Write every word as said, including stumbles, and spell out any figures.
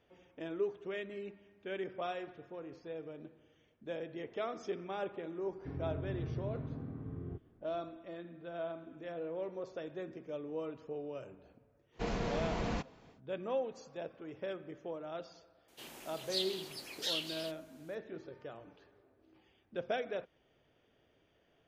in Luke twenty, thirty-five to forty-seven. The, the accounts in Mark and Luke are very short, um, and um, they are almost identical word for word. Uh, the notes that we have before us are based on uh, Matthew's account. The fact that